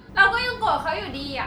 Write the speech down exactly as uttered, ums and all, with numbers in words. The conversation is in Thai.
เราก็ยังโกรธเขาอยู่ดีอ่ะ